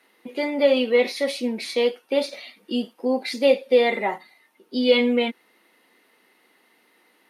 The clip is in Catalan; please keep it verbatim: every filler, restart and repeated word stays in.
S'alimenten de diversos insectes i cucs de terra i en menor mesura de peixos.